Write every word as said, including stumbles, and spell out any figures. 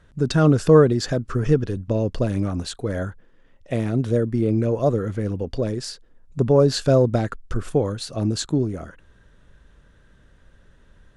The town authorities had prohibited ball playing on the square, and, there being no other available place, the boys fell back perforce on the schoolyard.